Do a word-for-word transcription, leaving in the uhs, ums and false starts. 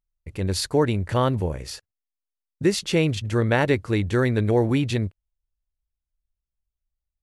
and escorting convoys. This changed dramatically during the Norwegian